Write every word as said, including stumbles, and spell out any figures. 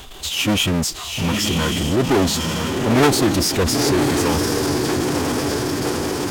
institutions amongst American liberals, and we also discussed a series of